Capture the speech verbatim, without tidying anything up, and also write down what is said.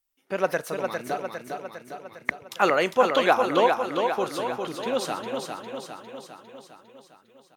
Per la terza per domanda. La terza, la terza, la terza, la terza. Allora, in Portogallo, allora, in Portogallo forse, forse tutti lo sanno, lo sanno, lo sanno, lo sanno, lo sanno.